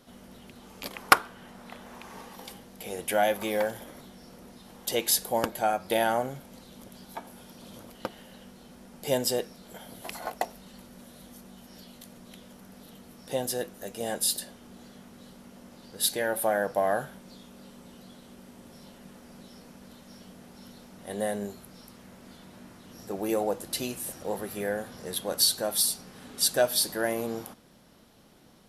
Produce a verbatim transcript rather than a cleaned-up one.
Okay, the drive gear takes the corn cob down, pins it, pins it against the scarifier bar, and then the wheel with the teeth over here is what scuffs scuffs the grain